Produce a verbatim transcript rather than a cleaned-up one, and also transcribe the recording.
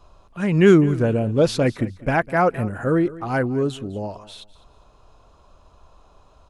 I knew that unless I could back out in a hurry, I was lost.